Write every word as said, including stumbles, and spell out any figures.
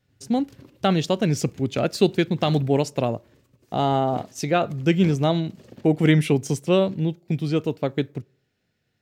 там нещата не се получават и съответно там отбора страда. А, сега Дъги не знам колко време ще отсъства, но контузията, това, което